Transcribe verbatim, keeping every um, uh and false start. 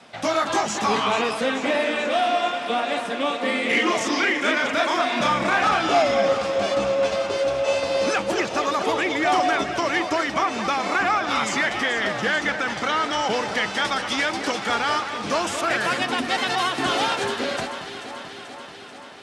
Toda Costa. Y parece el guerrero, parece motivo. Y los líderes de banda real. La fiesta de la familia con el Torito y banda real. Así es que llegue temprano porque cada quien tocará doce.